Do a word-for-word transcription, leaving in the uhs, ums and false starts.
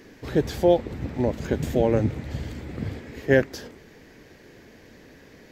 had fall, not had fallen, had